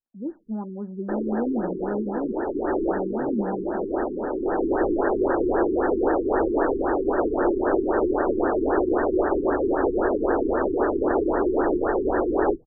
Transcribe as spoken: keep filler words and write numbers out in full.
This one was the